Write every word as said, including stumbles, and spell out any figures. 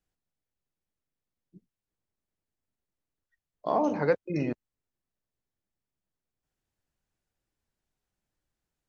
اه الحاجات دي.